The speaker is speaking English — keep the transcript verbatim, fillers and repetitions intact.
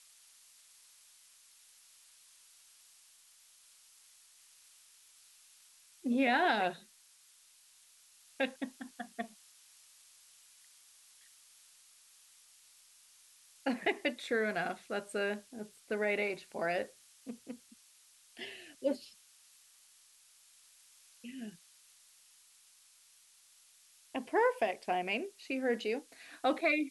Yeah. True enough. That's a that's the right age for it. Well, sh- yeah. A perfect timing. She heard you. Okay.